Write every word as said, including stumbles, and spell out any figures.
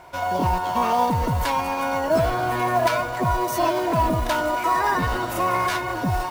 อยากให้เธอรู้ว่ารักของฉันนั้นเป็นของเธอ